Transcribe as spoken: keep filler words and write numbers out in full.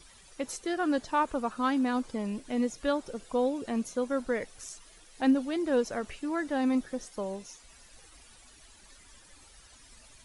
It stood on the top of a high mountain and is built of gold and silver bricks, and the windows are pure diamond crystals.